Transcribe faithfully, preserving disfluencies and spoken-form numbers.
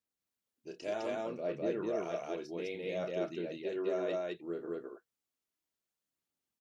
The town, the town of Iditarod was named after the Iditarod River.